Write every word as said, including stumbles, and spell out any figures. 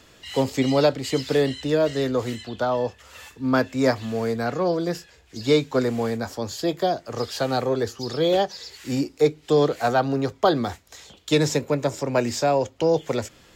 confirmó la prisión preventiva de los imputados Matías Moena Robles, Yeicole Moena Fonseca, Roxana Robles Urrea y Héctor Adán Muñoz Palma, quienes se encuentran formalizados todos por la